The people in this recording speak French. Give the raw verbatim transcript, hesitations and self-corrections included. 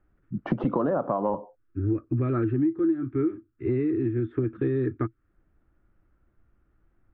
Tu t'y connais apparemment. Voilà, je m'y connais un peu et je souhaiterais